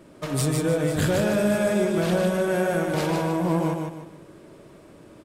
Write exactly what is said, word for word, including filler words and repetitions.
زیر این خیمه